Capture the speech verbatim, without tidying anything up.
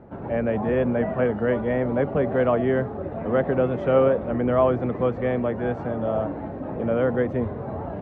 And they did, and they played a great game, and they played great all year. The record doesn't show it. I mean, they're always in a close game like this, and, uh, you know, they're a great team.